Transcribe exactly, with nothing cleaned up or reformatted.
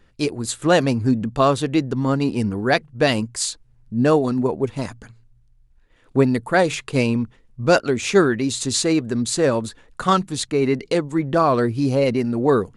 It was Fleming who deposited the money in the wrecked banks, knowing what would happen. When the crash came, Butler's sureties, to save themselves, confiscated every dollar he had in the world.